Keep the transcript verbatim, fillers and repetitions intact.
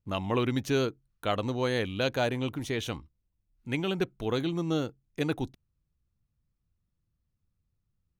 നമ്മൾ ഒരുമിച്ച് കടന്നുപോയ എല്ലാ കാര്യങ്ങൾക്കും ശേഷം നിങ്ങൾ എന്റെ പുറകിൽ നിന്ന് എന്നെ കുത്ത്